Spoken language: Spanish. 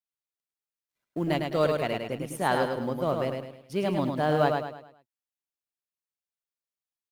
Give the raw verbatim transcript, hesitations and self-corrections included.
Un actor caracterizado como Dover llega montado a